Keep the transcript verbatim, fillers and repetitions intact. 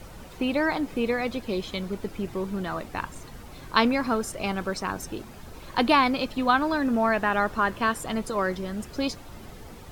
Theater and theater education with the people who know it best. I'm your host, Anna Bursowski. Again, if you want to learn more about our podcast and its origins, please